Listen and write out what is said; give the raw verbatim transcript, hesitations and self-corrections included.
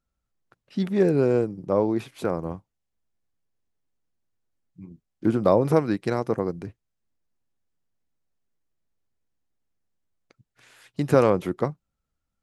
티비에는 나오기 쉽지 않아. 음. 요즘 나온 사람도 있긴 하더라, 근데. 힌트 하나만 줄까?